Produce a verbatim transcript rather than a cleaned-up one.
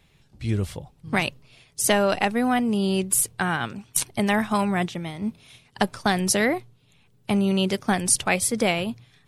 Beautiful. Right. So everyone needs, um, in their home regimen, a cleanser, and you need to cleanse twice a day.